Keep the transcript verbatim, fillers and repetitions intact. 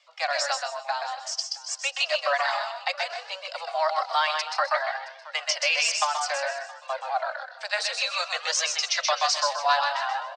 Get ourselves more balanced. Speaking of burnout, I couldn't think of a more aligned partner than today's sponsor, Mudwater. For those of you who have been listening to Trip on this for a while now,